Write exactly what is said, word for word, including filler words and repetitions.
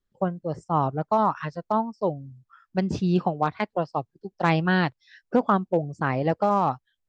คนตรวจสอบแล้วก็อาจจะต้องส่งบัญชีของวัดให้ตรวจสอบทุกๆไตรมาสเพื่อความโปร่งใสแล้วก็